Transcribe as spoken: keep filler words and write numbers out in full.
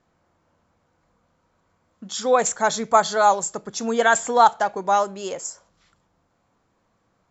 джой скажи пожалуйста почему ярослав такой балбес